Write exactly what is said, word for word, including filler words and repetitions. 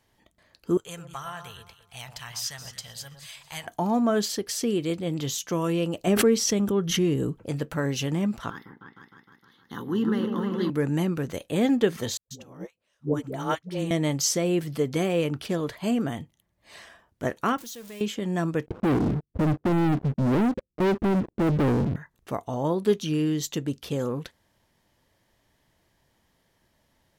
who embodied anti-Semitism and almost succeeded in destroying every single Jew in the Persian Empire. Now, we may only remember the end of the story when God came in and saved the day and killed Haman, but observation number two opened the door for all the Jews to be killed